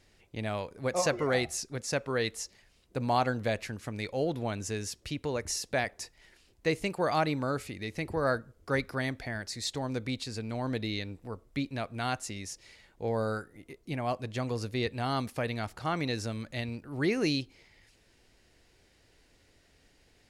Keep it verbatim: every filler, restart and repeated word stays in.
You know, what oh, separates yeah. what separates the modern veteran from the old ones is people expect, they think we're Audie Murphy. They think we're our great-grandparents who stormed the beaches of Normandy and were beating up Nazis, or, you know, out in the jungles of Vietnam fighting off communism. And really,